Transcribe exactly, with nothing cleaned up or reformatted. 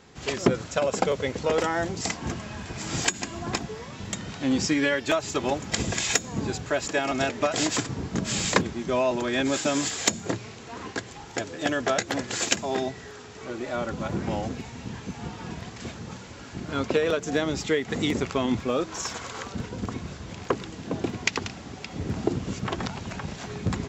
These are the telescoping float arms. And you see they're adjustable. Just press down on that button. You can go all the way in with them. You have the inner button hole or the outer button hole. Okay, let's demonstrate the Ethafoam floats.